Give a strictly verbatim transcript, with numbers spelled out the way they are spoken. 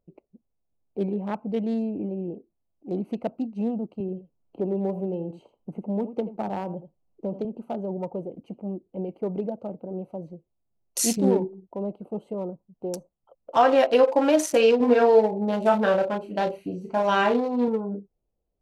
ele rápido, ele, ele, ele fica pedindo que, que eu me movimente. Eu fico muito tempo parada. Então, eu tenho que fazer alguma coisa. Tipo, é meio que obrigatório pra mim fazer. E Sim. tu, como é que funciona o teu? Olha, eu comecei o meu, minha jornada com atividade física lá em